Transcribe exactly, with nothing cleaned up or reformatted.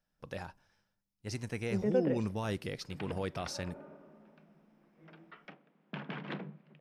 tehdä. Ja sitten tekee hullun vaikeaksi niin kun hoitaa sen